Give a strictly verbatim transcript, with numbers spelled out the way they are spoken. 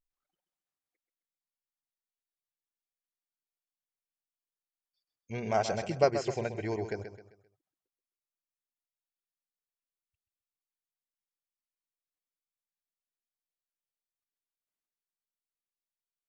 مم، ما عشان اكيد بقى بيصرفوا هناك باليورو كده.